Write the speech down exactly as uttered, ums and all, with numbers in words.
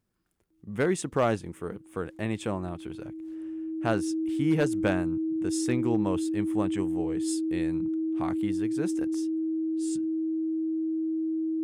very surprising for for an N H L announcer, Zach, has he has been the single most influential voice in hockey's existence.